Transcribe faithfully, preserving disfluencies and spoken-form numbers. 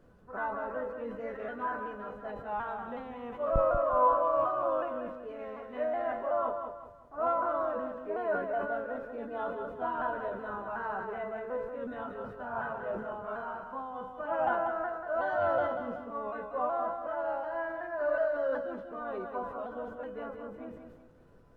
Права ручки зелена, ноги на стакан, ой, ручки, лево, ой, ручки, левой ручки между ставлем нога, левой ручки между ставлем нога, постав, душой, постав, душой, постав, душой, душой,